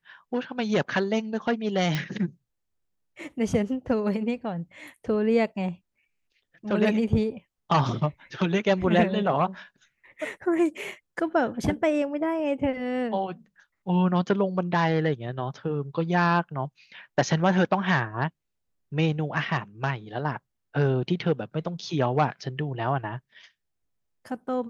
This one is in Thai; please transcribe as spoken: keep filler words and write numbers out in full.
โอ้ทำไมเหยียบคันเร่งไม่ค่อยมีแรง เดี๋ยวฉันโทรไอ้นี่ก่อนโทรเรียกไง โทรมูเรียกลนิธิ อ๋อโทรเรียกแอมบูเอเลนซ์เลยเหรออเฮ้ยก็แบบฉันไปเองไม่ได้ไงเธอโอ้โอ้เนาะจะลงบันไดอะไรอย่างเงี้ยเนาะเธอมนก็ยากเนาะแต่ฉันว่าเธอต้องหาเมนูอาหารใหม่แล้วล่ะเออที่เธอแบบไม่ต้องเคี้ยวอ่ะฉันดูแล้วอะนะข้าวต้ม